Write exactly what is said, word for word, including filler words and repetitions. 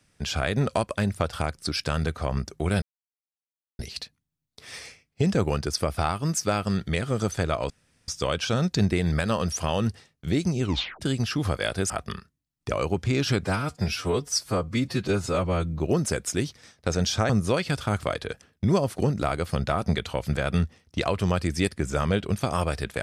entscheiden, ob ein Vertrag zustande kommt oder nicht. Hintergrund des Verfahrens waren mehrere Fälle aus Deutschland, in denen Männer und Frauen wegen ihres niedrigen Schufa-Wertes hatten. Der europäische Datenschutz verbietet es aber grundsätzlich, dass Entscheidungen solcher Tragweite nur auf Grundlage von Daten getroffen werden, die automatisiert gesammelt und verarbeitet werden.